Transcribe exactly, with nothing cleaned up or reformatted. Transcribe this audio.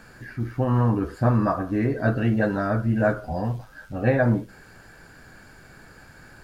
Sous son nom de femme mariée, Adriana Villagrán Reamico.